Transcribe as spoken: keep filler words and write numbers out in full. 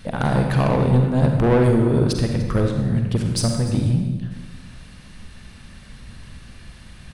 I call in that boy who was taken prisoner and give him something to eat.